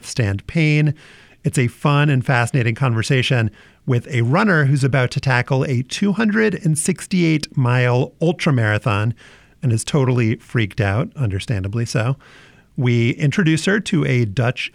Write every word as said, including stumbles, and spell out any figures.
withstand pain. It's a fun and fascinating conversation with a runner who's about to tackle a two hundred sixty-eight mile ultramarathon and is totally freaked out, understandably so. We introduce her to a Dutch